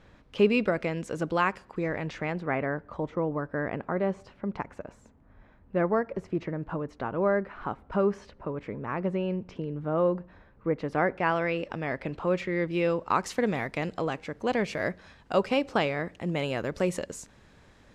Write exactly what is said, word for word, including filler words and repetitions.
K B Brookins is a Black, queer, and trans writer, cultural worker, and artist from Texas. Their work is featured in Poets dot org, HuffPost, Poetry Magazine, Teen Vogue, Rich's Art Gallery, American Poetry Review, Oxford American, Electric Literature, OK Player, and many other places.